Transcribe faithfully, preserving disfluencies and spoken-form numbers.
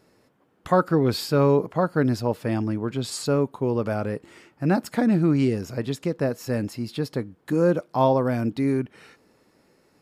Parker was so, Parker and his whole family were just so cool about it. And that's kind of who he is. I just get that sense. He's just a good all around dude.